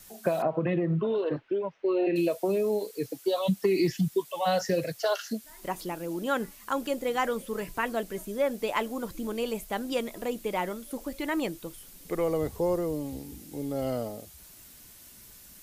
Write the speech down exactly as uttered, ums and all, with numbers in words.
a poner en duda el triunfo del apruebo, efectivamente es un punto más hacia el rechazo. Tras la reunión, aunque entregaron su respaldo al presidente, algunos timoneles también reiteraron sus cuestionamientos. Pero a lo mejor una